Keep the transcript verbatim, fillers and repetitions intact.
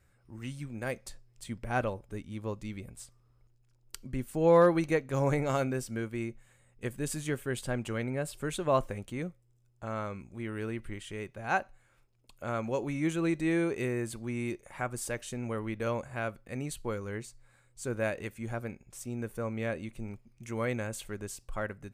reunite to battle the evil deviants. Before we get going on this movie, if this is your first time joining us, first of all, thank you. Um, we really appreciate that. Um, what we usually do is we have a section where we don't have any spoilers, so that if you haven't seen the film yet, you can join us for this part of the